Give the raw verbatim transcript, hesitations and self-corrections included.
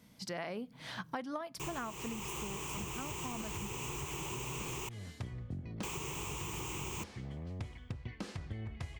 Today, I'd like to pull out Philippe's thoughts on how pharma can...